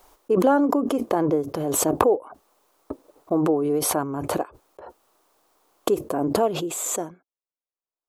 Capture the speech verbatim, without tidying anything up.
Ibland går Gittan dit och hälsar på. Hon bor ju i samma trapp. Gittan tar hissen.